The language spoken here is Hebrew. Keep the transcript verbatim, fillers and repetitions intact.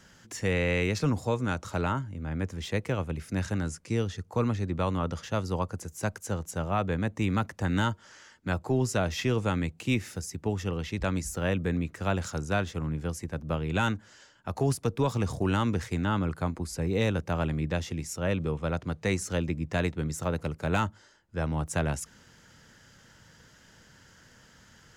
יש לנו חוב מההתחלה, עם האמת ושקר, אבל לפני כן נזכיר שכל מה שדיברנו עד עכשיו זו רק הצצה קצרצרה, באמת טעימה קטנה מהקורס העשיר והמקיף, הסיפור של ראשית עם ישראל בין מקרא לחז"ל של אוניברסיטת בר אילן. הקורס פתוח לכולם בחינם על קמפוס איי אל, אתר הלמידה של ישראל, בהובלת מטה ישראל דיגיטלית במשרד הכלכלה והמועצה להשכלה.